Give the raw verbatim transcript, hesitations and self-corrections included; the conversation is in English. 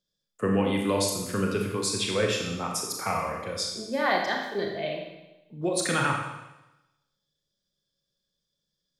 from what you've lost and from a difficult situation, and that's its power, I guess. Yeah, definitely. What's going to happen?